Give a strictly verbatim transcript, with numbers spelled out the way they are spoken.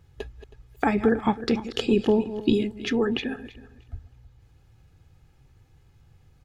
Fiber optic cable via Georgia.